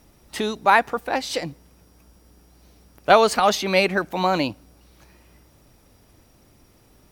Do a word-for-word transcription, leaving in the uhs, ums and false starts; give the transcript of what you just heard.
to by profession. That was how she made her money.